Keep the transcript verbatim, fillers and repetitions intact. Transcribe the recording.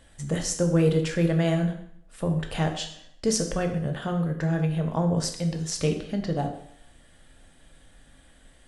"Is this the way to treat a man?" foamed Ketch, disappointment and hunger driving him almost into the state hinted at.